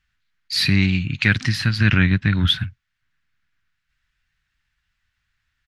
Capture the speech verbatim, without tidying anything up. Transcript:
Sí, ¿y qué artistas de reggae te gustan?